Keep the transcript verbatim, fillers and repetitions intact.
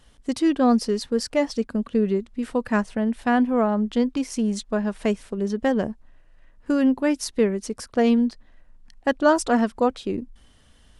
The two dances were scarcely concluded before Catherine found her arm gently seized by her faithful Isabella, who in great spirits exclaimed, "At last I have got you!"